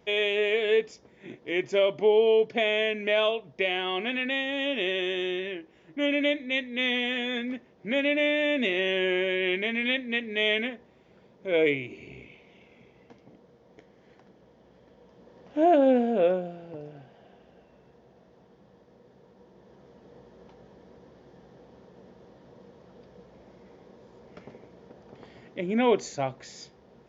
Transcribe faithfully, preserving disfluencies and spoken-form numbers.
It's a bullpen meltdown. And you know what sucks?